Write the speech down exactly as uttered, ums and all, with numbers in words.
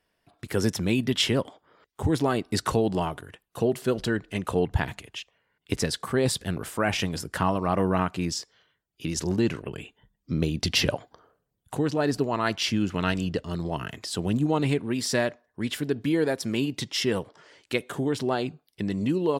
because it's made to chill. Coors Light is cold lagered, cold filtered, and cold packaged. It's as crisp and refreshing as the Colorado Rockies. It is literally made to chill. Coors Light is the one I choose when I need to unwind. So when you want to hit reset, reach for the beer that's made to chill. Get Coors Light in the new look